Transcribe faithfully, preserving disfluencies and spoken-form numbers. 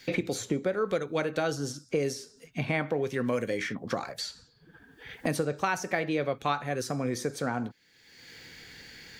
people stupider, but what it does is, is hamper with your motivational drives. And so the classic idea of a pothead is someone who sits around